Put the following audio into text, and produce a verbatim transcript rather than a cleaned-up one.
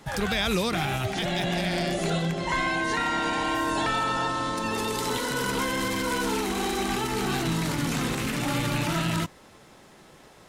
Beh, allora